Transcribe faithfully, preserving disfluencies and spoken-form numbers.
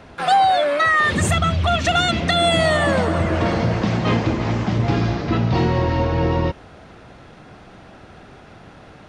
Umagsa bangko Shabante!